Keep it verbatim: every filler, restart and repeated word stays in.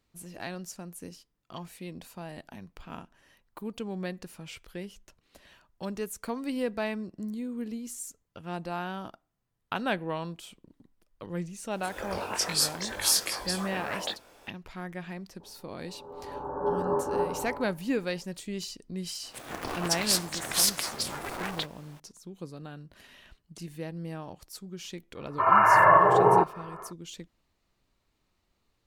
zwanzig einundzwanzig auf jeden Fall ein paar gute Momente verspricht. Und jetzt kommen wir hier beim New Release Radar Underground Release Radar, kann man auch schon sagen. Wir haben ja echt ein paar Geheimtipps für euch. Und äh, ich sage mal wir, weil ich natürlich nicht alleine diese Songs äh, finde und suche, sondern die werden mir auch zugeschickt oder so uns von Raumstern Safari zugeschickt.